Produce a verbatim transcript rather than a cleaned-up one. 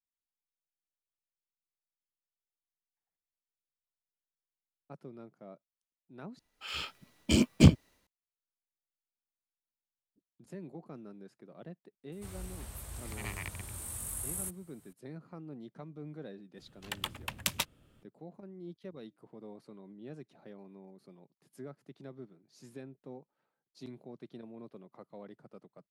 あとなんか、直し、全ごかんなんですけど、あれって映画の、あの、映画の部分って前半のにかんぶんぐらいでしかないんですよ。で、後半に行けば行くほど、その宮崎駿のその哲学的な部分、自然と人工的なものとの関わり方とかっ